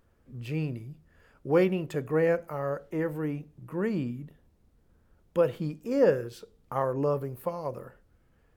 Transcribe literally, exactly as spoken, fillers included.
genie, waiting to grant our every greed, but He is our loving Father,